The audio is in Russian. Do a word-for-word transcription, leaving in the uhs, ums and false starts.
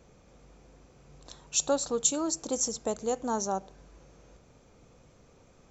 что случилось тридцать пять лет назад